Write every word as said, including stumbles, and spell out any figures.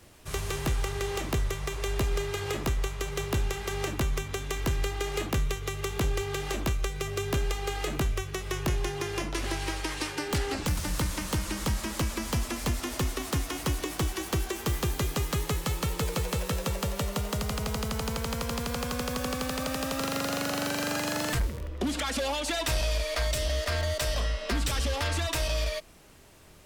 Os cachorrão chegou.